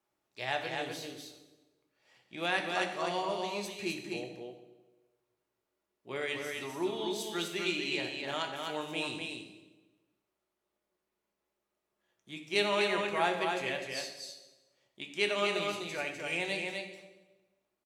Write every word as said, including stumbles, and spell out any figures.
Gavin, Gavin Newsom, you act, you act like, like all these people, people where it's, where it's the rules, rules for thee and, and not, not for, for me. me. You get you on get your on private, private jets, jets, you get on you these gigantic, gigantic